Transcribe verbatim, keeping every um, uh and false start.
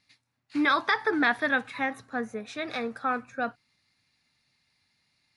Note that the method of transposition and contraposition